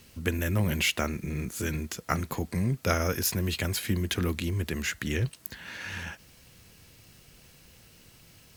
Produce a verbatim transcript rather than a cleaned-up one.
Benennung entstanden sind, angucken. Da ist nämlich ganz viel Mythologie mit im Spiel.